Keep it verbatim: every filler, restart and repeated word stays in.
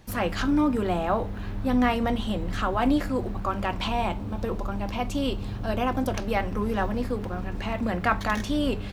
ใส่ข้างนอกอยู่แล้วยังไงมันเห็นค่ะว่านี่คืออุปกรณ์การแพทย์มันเป็นอุปกรณ์การแพทย์ที่เออได้รับการจดทะเบียนรู้อยู่แล้วว่านี่คืออุปกรณ์การแพทย์เหมือนกับการที่